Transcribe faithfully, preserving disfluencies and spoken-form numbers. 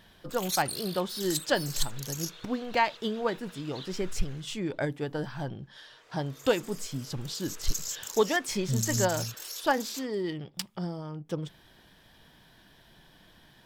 这种反应都是正常的，你不应该因为自己有这些情绪而觉得很很对不起什么事情。我觉得其实这个算是嗯、呃、怎么